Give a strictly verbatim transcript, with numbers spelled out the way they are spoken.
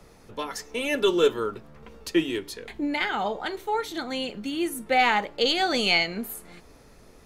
the box hand-delivered to you two. Now, unfortunately, these bad aliens